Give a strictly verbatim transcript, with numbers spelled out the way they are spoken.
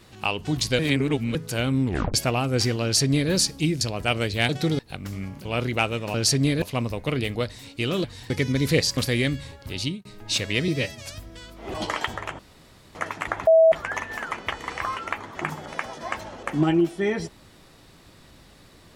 El Puig de Nerumet amb les estelades i les senyeres, i a la tarda ja amb l'arribada de la senyera, Flama del Correllengua i d'aquest manifest que ens dèiem llegir Xavier Miret. Manifest